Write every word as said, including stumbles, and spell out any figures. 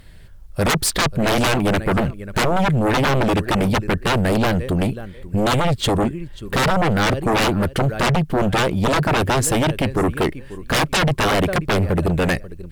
Ripstop nylon எனப்படும் தண்ணீர் நுழையாமல் இருக்க நெய்யப்பட்ட நைலான் துணி, நெகிழிச் சுருள், கரிம நார்க்கூழாய் மற்றும் தடி போன்ற இலகுரக செயற்கை பொருட்கள் காத்தாடி தயாரிக்க பயன்படுகின்றன.